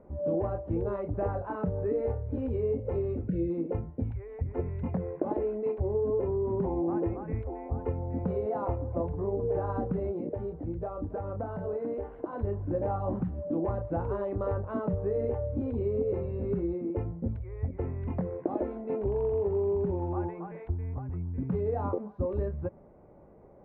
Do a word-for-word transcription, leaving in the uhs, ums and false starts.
So what King Ital have said, yeah, yeah, yeah. Finding oh, yeah, some fruits are saying keep the dumps and run away. And listen now to what the I man have said, yeah. Finding oh, yeah, so listen.